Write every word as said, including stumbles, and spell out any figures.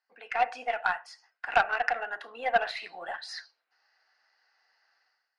complicats i drapats, que remarquen l'anatomia de les figures.